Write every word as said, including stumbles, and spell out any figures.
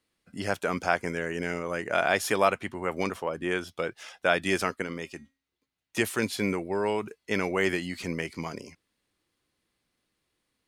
you have to unpack in there, you know, like I, I see a lot of people who have wonderful ideas, but the ideas aren't going to make a difference in the world in a way that you can make money.